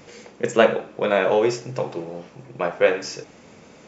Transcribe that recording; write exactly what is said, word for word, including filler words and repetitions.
it's like when I always talk to my friends